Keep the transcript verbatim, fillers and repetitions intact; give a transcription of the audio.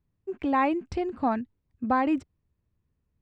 client ᱴᱷᱮᱱ ᱠᱷᱚᱱ ᱵᱟᱹᱲᱤᱡ